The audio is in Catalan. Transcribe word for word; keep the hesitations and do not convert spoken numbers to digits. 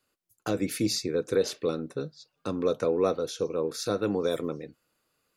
Edifici de tres plantes amb la teulada sobrealçada modernament.